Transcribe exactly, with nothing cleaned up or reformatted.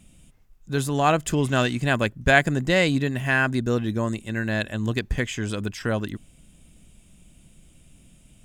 there's a lot of tools now that you can have. Like back in the day, you didn't have the ability to go on the internet and look at pictures of the trail that you